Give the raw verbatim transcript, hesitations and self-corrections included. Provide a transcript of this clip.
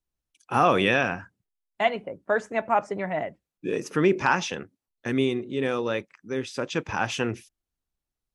Oh, yeah. Anything. First thing that pops in your head. It's for me, passion. I mean, you know, like there's such a passion